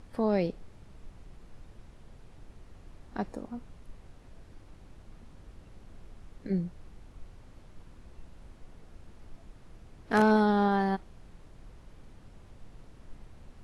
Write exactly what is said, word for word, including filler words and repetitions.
ぽい。あとは？うん。あー、